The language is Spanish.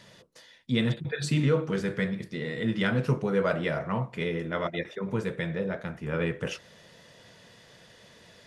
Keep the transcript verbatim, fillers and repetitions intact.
Y en este utensilio, pues depende, el diámetro puede variar, ¿no? Que la variación pues depende de la cantidad de personas